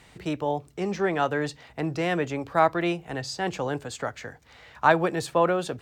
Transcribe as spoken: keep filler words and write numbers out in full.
people, injuring others, and damaging property and essential infrastructure. Eyewitness photos of